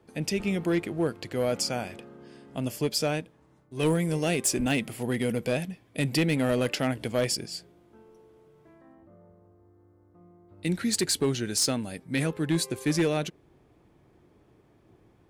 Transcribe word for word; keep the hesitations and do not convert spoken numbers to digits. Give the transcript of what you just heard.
and taking a break at work to go outside. On the flip side, lowering the lights at night before we go to bed, and dimming our electronic devices. Increased exposure to sunlight may help reduce the physiological